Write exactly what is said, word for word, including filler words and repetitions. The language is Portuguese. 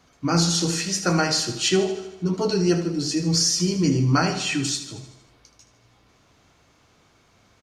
Mas o sofista mais sutil não poderia produzir um símile mais justo.